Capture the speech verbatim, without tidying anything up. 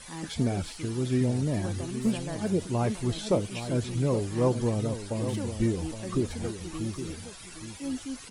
His master was a young man whose private life was such as no well-brought-up automobile could have improved.